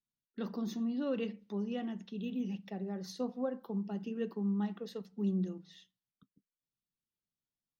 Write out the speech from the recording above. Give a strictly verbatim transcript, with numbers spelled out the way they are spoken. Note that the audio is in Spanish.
Los consumidores podían adquirir y descargar software compatible con Microsoft Windows.